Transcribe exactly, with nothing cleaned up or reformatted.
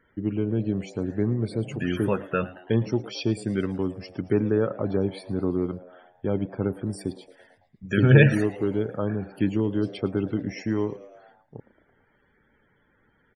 birbirlerine girmişlerdi. Benim mesela çok bir şey, ufakta. en çok şey sinirimi bozmuştu. Bella'ya acayip sinir oluyordum. Ya bir tarafını seç. Değil gece mi? Oluyor böyle, aynen gece oluyor, çadırda üşüyor.